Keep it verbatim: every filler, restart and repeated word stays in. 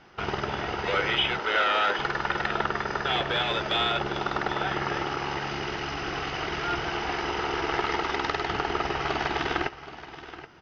Well, he should be alright. Southbound advised.